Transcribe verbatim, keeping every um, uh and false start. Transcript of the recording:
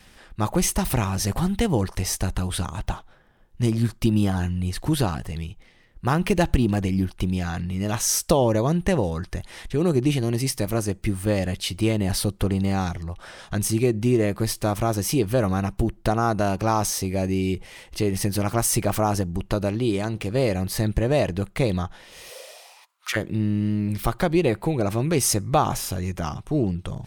Ma questa frase quante volte è stata usata negli ultimi anni? Scusatemi, ma anche da prima degli ultimi anni, nella storia, quante volte? C'è uno che dice non esiste frase più vera e ci tiene a sottolinearlo, anziché dire questa frase, sì è vero, ma è una puttanata classica di, cioè nel senso la classica frase buttata lì è anche vera, è un sempreverde, ok, ma cioè mh, fa capire che comunque la fanbase è bassa di età, punto.